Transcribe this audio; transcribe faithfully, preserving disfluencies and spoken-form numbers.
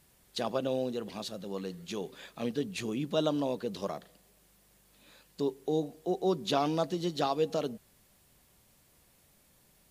চাঁপাইনবাবগঞ্জের ভাষাতে বলে জো। আমি তো জয়ই পেলাম না ওকে ধরার। তো ও ও জান্নাতে যে যাবে তার